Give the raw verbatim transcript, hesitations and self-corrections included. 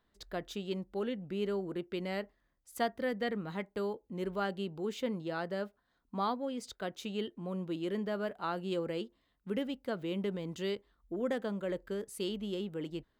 கட்சியின் பொலிட் பீரோ உறுப்பினர் சத்ரதர் மஹட்டோ, நிர்வாகி பூஷண் யாதவ், மாவோயிஸ்ட் கட்சியில் முன்பு இருந்தவர் ஆகியோரை விடுவிக்க வேண்டுமென்று ஊடகங்களுக்கு செய்தியை வெளியிட்டார்.